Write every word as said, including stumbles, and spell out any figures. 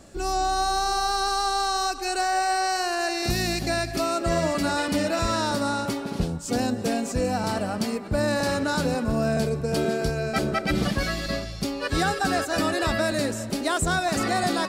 No creí que con una mirada sentenciara mi pena de muerte. Y ándale, señorita Félix, ya sabes que eres la